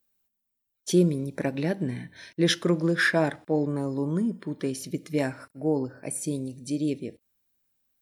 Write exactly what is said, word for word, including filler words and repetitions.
Темень непроглядная, лишь круглый шар полной луны, путаясь в ветвях голых осенних деревьев.